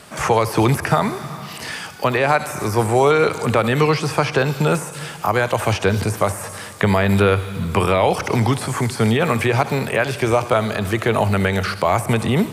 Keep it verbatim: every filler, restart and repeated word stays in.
Vorationskamm. Und er hat sowohl unternehmerisches Verständnis, aber er hat auch Verständnis, was Gemeinde braucht, um gut zu funktionieren. Und wir hatten ehrlich gesagt beim Entwickeln auch eine Menge Spaß mit ihm.